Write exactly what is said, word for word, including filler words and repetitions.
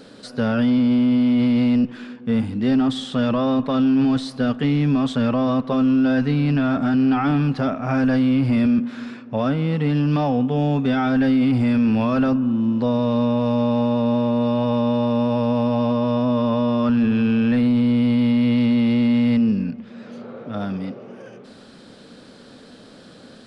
نستعين اهدنا الصراط المستقيم صراط الذين أنعمت عليهم غير المغضوب عليهم ولا الضالين آمين.